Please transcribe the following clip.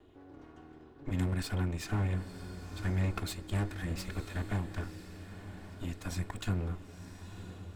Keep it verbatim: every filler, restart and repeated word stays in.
Mi nombre es Alan Di Savio, soy médico psiquiatra y psicoterapeuta, y estás escuchando